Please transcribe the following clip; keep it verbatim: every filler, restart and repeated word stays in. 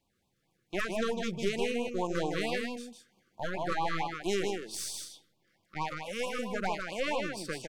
He has no beginning or no end. Our God is. I am that I am, says